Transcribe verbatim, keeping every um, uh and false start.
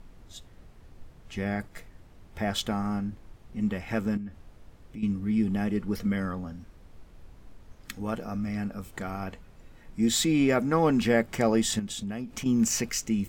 Jack passed on into heaven, being reunited with Marilyn. What a man of God. You see, I've known Jack Kelly since nineteen sixty-three.